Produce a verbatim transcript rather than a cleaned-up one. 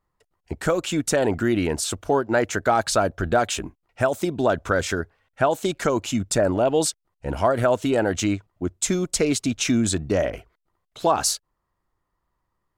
And C O Q ten ingredients support nitric oxide production, healthy blood pressure, healthy C O Q ten levels, and heart-healthy energy with two tasty chews a day. Plus,